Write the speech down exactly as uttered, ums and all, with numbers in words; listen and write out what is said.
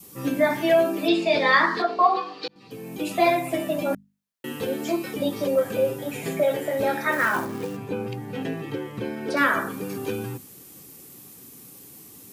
Desafio Triceratopo. Espero que vocês tenham gostado. Clique em gostei e se inscreva no meu canal. Tchau!